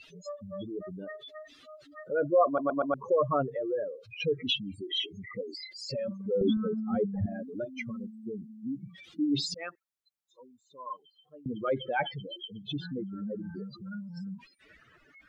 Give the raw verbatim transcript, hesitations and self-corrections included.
video of that. And I brought my, my, my Korhan Erel, Turkish musician, who plays sampler, he plays iPad, electronic things. We, we were sampling his own songs, playing them right back to them, and it just made the night and day.